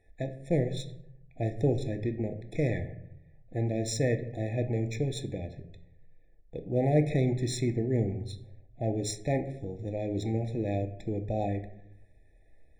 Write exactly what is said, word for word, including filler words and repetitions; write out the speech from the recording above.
At first I thought I did not care, and I said I had no choice about it. But when I came to see the rooms, I was thankful that I was not allowed to abide